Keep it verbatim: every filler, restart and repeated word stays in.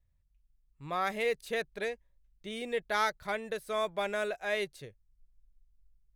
माहे क्षेत्र तीनटा खण्डसँ बनल अछि।